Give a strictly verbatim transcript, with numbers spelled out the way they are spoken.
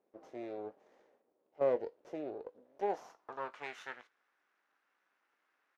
to head to this location.